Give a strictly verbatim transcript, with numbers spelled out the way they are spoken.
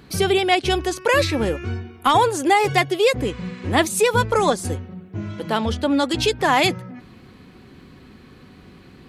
все время о чем-то спрашиваю, а он знает ответы на все вопросы, потому что много читает.